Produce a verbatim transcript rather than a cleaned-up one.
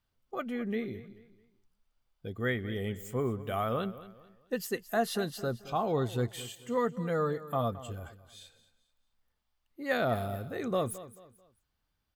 What do you need? The gravy ain't food, darling. It's the essence that powers extraordinary objects. Yeah, they love